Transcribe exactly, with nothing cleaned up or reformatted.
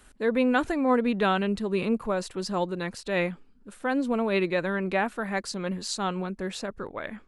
There being nothing more to be done until the inquest was held the next day, the friends went away together and Gaffer Hexam and his son went their separate way.